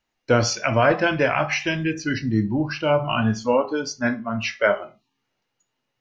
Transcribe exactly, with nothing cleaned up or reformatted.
Das Erweitern der Abstände zwischen den Buchstaben eines Wortes nennt man Sperren.